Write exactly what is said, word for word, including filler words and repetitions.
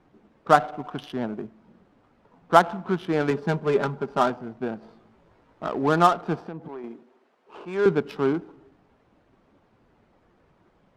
Practical Christianity. Practical Christianity simply emphasizes this. Uh, we're not to simply hear the truth,